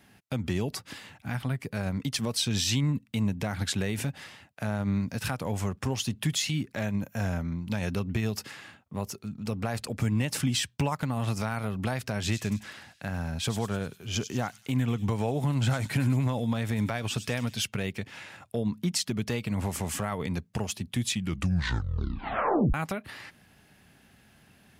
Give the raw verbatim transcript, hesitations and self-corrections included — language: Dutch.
een beeld eigenlijk. Um, iets wat ze zien in het dagelijks leven. Um, het gaat over prostitutie en um, nou ja, dat beeld... Wat, dat blijft op hun netvlies plakken als het ware. Dat blijft daar zitten. Uh, ze worden ze, ja, innerlijk bewogen, zou je kunnen noemen... om even in bijbelse termen te spreken... om iets te betekenen voor, voor vrouwen in de prostitutie. Dat doen ze later.